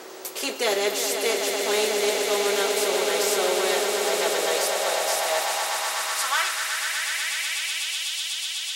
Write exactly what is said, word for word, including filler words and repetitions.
Keep that edge stitch plain knit going up so when I sew it, I have a nice plain stitch.